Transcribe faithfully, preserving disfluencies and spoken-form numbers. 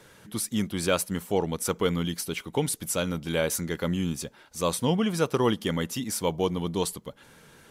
и энтузиастами форума си пи ноль икс точка ком специально для СНГ комьюнити. За основу были взяты ролики эм ай ти и свободного доступа.